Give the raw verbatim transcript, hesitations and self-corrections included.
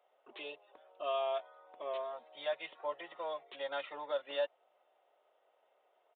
कि किया की स्पोर्टेज को लेना शुरू कर दिया।